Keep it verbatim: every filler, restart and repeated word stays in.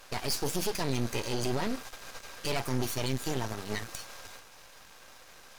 Específicamente el diván era con diferencia la dominante.